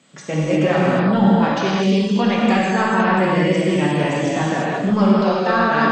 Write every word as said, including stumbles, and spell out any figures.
Extendegram, nu, pacienții conectați la aparate de respirație asistată. Numărul total